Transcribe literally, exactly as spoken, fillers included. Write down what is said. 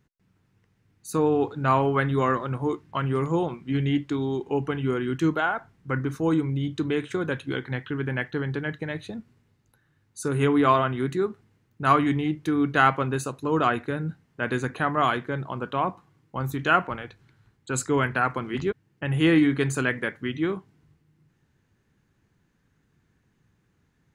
So now when you are on ho- on your home, you need to open your YouTube app, but before you need to make sure that you are connected with an active internet connection. So here we are on YouTube. Now you need to tap on this upload icon, that is a camera icon on the top. Once you tap on it, just go and tap on video, and here you can select that video.